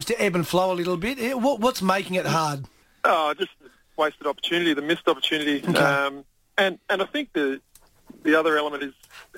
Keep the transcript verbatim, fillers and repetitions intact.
to ebb and flow a little bit. What, what's making it hard? Oh, just the wasted opportunity, the missed opportunity. Okay. Um, and, and I think the the other element is